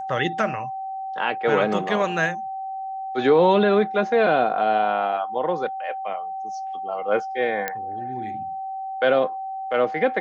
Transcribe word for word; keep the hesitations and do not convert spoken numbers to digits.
Hasta ahorita no. Ah, qué Pero bueno, tú, ¿qué no. onda, eh? Pues yo le doy clase a, a morros de prepa, entonces, pues la verdad es que, Uy. pero, pero fíjate